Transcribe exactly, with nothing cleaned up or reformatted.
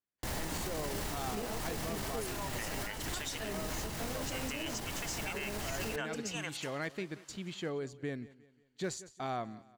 And so, uh, I love watching the T V show, and I think the T V show has been just um,